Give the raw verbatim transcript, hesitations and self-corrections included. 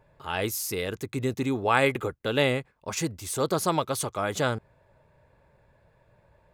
आयज सेर्त कितें तरी वायट घडटलें अशें दिसत आसा म्हाका सकाळच्यान.